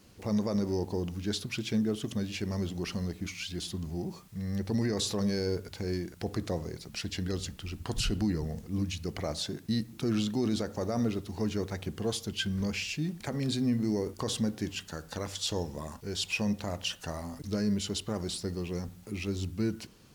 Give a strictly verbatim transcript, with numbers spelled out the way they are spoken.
Planowane było około dwudziestu przedsiębiorców, na dzisiaj mamy zgłoszonych już trzydziestu dwóch. To mówię o stronie tej popytowej, to przedsiębiorcy, którzy potrzebują ludzi do pracy i to już z góry zakładamy, że tu chodzi o takie proste czynności. Tam między innymi było kosmetyczka, krawcowa, sprzątaczka. Zdajemy sobie sprawę z tego, że, że zbyt